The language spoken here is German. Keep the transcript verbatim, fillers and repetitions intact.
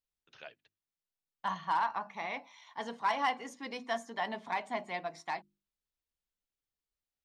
betreibt. Aha, okay. Also Freiheit ist für dich, dass du deine Freizeit selber gestalten